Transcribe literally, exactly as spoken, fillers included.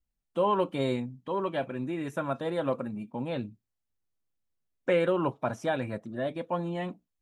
Todo lo que, todo lo que aprendí de esa materia lo aprendí con él. Pero los parciales y actividades que ponían